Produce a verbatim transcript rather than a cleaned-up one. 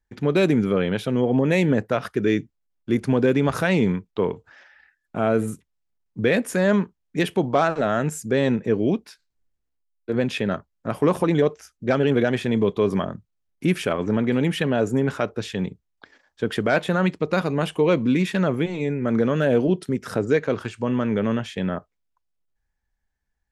להתמודד עם דברים, יש לנו הורמוני מתח כדי להתמודד עם החיים, טוב. אז בעצם יש פה בלנס בין ערות לבין שינה. אנחנו לא יכולים להיות גם ערים וגם ישנים באותו זמן. אי אפשר, זה מנגנונים שמאזנים אחד את השני. עכשיו, כשבעיית שינה מתפתחת, מה שקורה, בלי שנבין, מנגנון הערות מתחזק על חשבון מנגנון השינה.